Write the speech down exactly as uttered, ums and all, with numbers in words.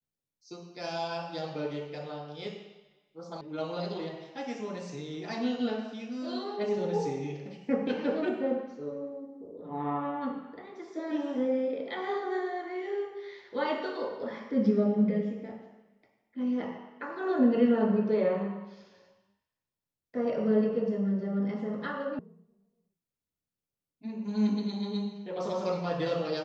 Suka yang bagaikan langit, terus sampai ulang-ulang itu ya. I just wanna say I love you. I just wanna say. I just wanna say I love you. Wah itu, wah itu jiwa muda sih Kak. Kayak aku kalau dengerin lagu itu ya, kayak balik ke zaman-zaman S M A tapi Ya masa-masa remaja lah pokoknya.